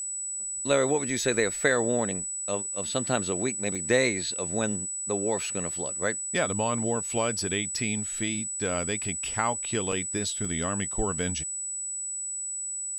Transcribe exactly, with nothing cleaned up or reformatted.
Larry, what would you say they have fair warning of, of sometimes a week, maybe days, of when the wharf's going to flood, right? Yeah, the Mon Wharf floods at eighteen feet. Uh, they can calculate this through the Army Corps of Engineers.